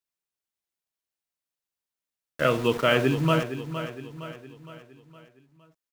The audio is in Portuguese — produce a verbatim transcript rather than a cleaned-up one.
É, os locais eles mais, eles mais, eles mais, eles mais, eles mais.